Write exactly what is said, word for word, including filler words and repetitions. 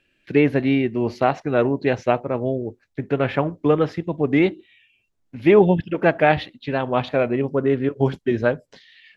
três ali do Sasuke, Naruto e a Sakura vão tentando achar um plano assim pra poder ver o rosto do Kakashi, tirar a máscara dele pra poder ver o rosto dele, sabe?